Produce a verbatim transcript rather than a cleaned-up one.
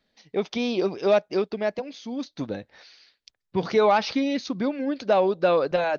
Eu fiquei, eu, eu, eu tomei até um susto, velho. Porque eu acho que subiu muito da, o- da, da,